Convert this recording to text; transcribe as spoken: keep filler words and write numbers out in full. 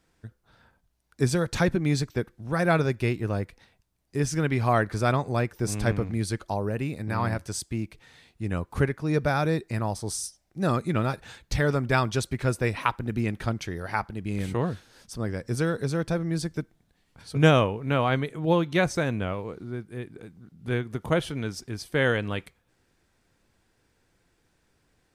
Is there a type of music that right out of the gate you're like, this is going to be hard because I don't like this mm. type of music already, and now mm. I have to speak, you know, critically about it, and also no, you know, not tear them down just because they happen to be in country or happen to be in sure. something like that. Is there is there a type of music that? So no, no. I mean, well, yes and no. The it, the the question is is fair, and like